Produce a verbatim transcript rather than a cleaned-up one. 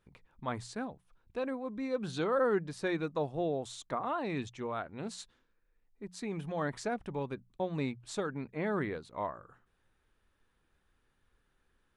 myself that it would be absurd to say that the whole sky is gelatinous. It seems more acceptable that only certain areas are.